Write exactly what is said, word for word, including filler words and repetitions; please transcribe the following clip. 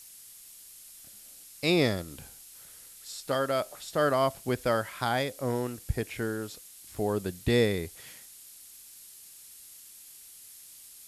And start up, start off with our high-owned pitchers for the day.